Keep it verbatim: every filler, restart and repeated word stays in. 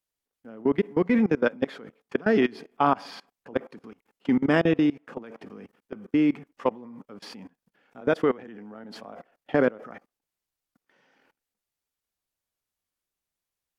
You know, we'll get we'll get into that next week. Today is us collectively, humanity collectively, the big problem of sin. Uh, that's where we're headed in Romans five. How about I pray?